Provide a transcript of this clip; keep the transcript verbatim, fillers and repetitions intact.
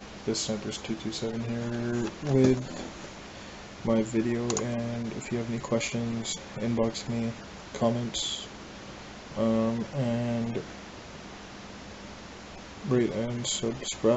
this Sniper's two two seven here with my video, and if you have any questions, inbox me, comments, um, and rate and subscribe.